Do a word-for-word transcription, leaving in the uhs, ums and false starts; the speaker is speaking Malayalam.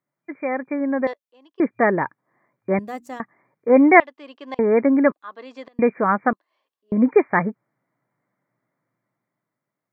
ഷെയർ ചെയ്യുന്നത് എനിക്കിഷ്ടമല്ല. എന്താച്ചാ എൻ്റെ അടുത്തിരിക്കുന്ന ഏതെങ്കിലും അപരിചിതന്റെ ശ്വാസം എനിക്ക് സഹി